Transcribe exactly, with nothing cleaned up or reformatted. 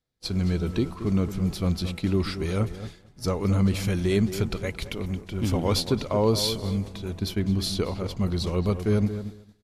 Zentimeter dick, hundertfünfundzwanzig Kilo schwer, sah unheimlich verlähmt, verdreckt und äh, verrostet aus und äh, deswegen musste auch erstmal gesäubert werden.